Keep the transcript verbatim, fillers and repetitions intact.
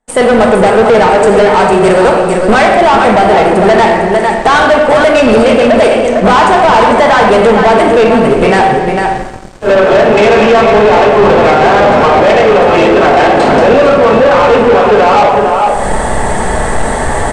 செல்வம் மற்றும் பருவத்தின் அமைச்சர்கள் ஆகிய இருவரும் மழைக்கலாக பதில் அளித்துள்ளனர். தாங்கள் கூட்டணியில் இல்லை என்பதை பாஜக அறிவித்ததா என்றும் பதில் கேள்வி எழுப்பினர். நேரடியாக போய் அழைப்பு கொடுக்கிறாங்க, வேலைகளை வந்து அழைப்பு வந்ததா